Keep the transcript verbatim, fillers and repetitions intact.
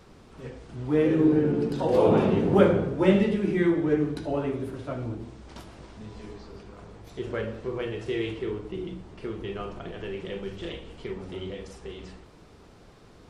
Weru Toli. When, when did you hear Weru Toli the first time? It's when when Neytiri killed the killed the non-fighting, and then again when Jake killed the X-Speed.